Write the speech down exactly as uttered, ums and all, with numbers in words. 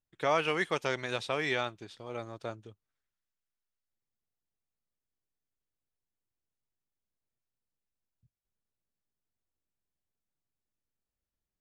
El caballo viejo hasta que me la sabía antes, ahora no tanto.